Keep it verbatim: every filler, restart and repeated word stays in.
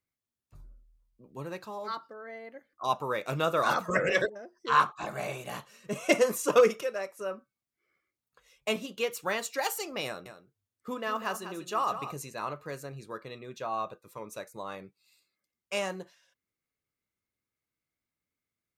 what are they called? Operator. Operate. Another operator. Operator. Yeah. Operator. And so he connects them. And he gets Ranch Dressing Man, who now, who has, now a, has new a new job because he's out of prison. He's working a new job at the phone sex line. And